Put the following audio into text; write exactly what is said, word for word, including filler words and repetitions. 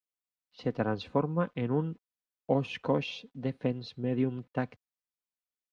Se transforma en un Oshkosh Defense Medium Tank.